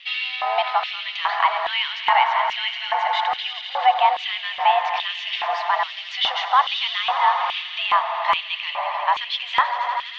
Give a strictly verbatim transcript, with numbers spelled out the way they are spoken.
Mittwochvormittag eine neue Ausgabe S eins Leute bei uns im Studio. Uwe Gensheimer, Weltklasse-Fußballer und inzwischen sportlicher Leiter der Rhein-Neckar-Löwen. Was habe ich gesagt?